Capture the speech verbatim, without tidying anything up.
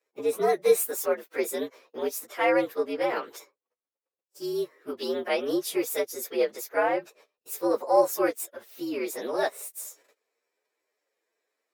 And is not this the sort of prison in which the tyrant will be bound? He, who being by nature such as we have described, is full of all sorts of fears and lusts.